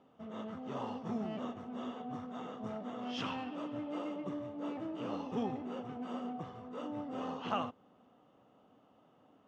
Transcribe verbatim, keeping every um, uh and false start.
Yahoo! Sha! Yahoo! Ha!